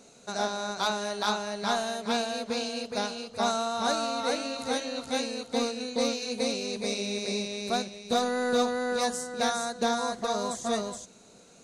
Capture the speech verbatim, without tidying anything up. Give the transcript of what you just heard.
على حبيبك خير الخلق كلهم فالدر يزداد حسنا